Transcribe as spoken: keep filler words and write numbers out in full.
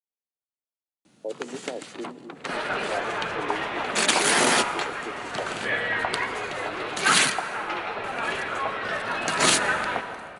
Heute Mittag bin ich